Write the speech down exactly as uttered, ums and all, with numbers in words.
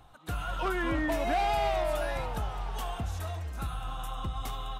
哎呦！